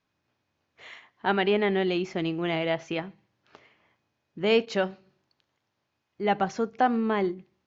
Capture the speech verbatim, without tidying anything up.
A Mariana no le hizo ninguna gracia. De hecho, la pasó tan mal